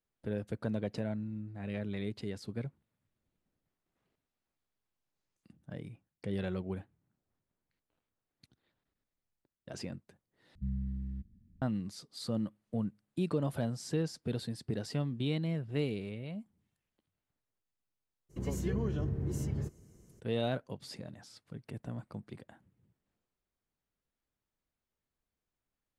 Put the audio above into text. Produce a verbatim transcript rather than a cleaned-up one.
Pero después cuando cacharon agregarle leche y azúcar, ahí cayó la locura. La siguiente. Fans son un ícono francés, pero su inspiración viene de... Te voy a dar opciones, porque está más complicada.